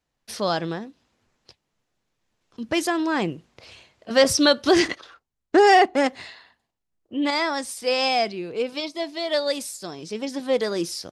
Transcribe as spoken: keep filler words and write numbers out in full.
Forma. Vês online. A ver se me. apl- Não, a sério. Em vez de haver eleições, em vez de haver eleições.